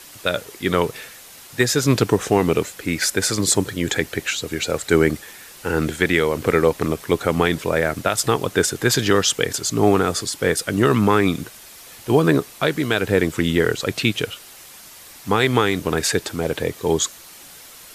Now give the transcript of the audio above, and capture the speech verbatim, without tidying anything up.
that, you know, this isn't a performative piece. This isn't something you take pictures of yourself doing and video and put it up and look, look how mindful I am. That's not what this is. This is your space. It's no one else's space. And your mind, the one thing, I've been meditating for years. I teach it. My mind, when I sit to meditate, goes